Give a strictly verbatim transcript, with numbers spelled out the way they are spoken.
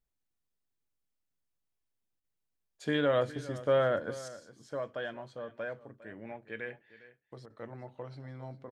Sí, la verdad es que sí está, es, se batalla, ¿no? Se batalla porque uno quiere, pues, sacar lo mejor de sí mismo, pero